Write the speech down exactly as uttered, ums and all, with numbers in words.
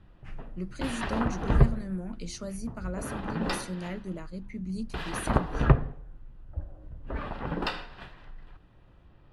Le président du gouvernement est choisi par l'Assemblée nationale de la République de Serbie.